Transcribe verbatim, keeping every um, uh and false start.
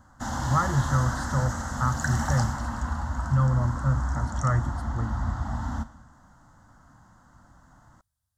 Why the show stop after death? No one on Earth has tried to explain.